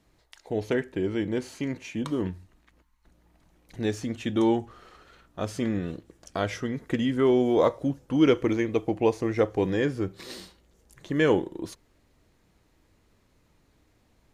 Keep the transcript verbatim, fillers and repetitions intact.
Com certeza, e nesse sentido, nesse sentido, assim, acho incrível a cultura, por exemplo, da população japonesa, que, meu,